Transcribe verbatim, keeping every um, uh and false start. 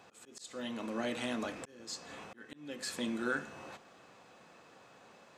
the fifth string on the right hand like this, your index finger